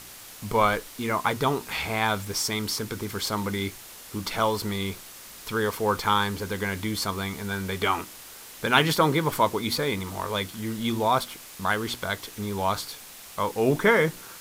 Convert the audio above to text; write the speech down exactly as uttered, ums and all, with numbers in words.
But, you know, I don't have the same sympathy for somebody who tells me three or four times that they're going to do something and then they don't. Then I just don't give a fuck what you say anymore. Like, you, you lost my respect and you lost, oh, okay,